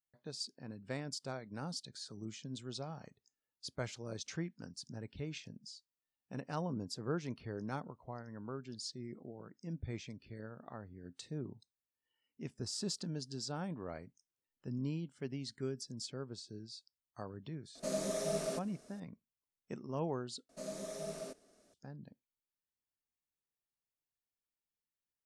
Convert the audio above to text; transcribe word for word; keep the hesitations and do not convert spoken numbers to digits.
practice and advanced diagnostic solutions reside, specialized treatments, medications, and elements of urgent care not requiring emergency or inpatient care are here too. If the system is designed right, the need for these goods and services are reduced. Funny thing, it lowers spending.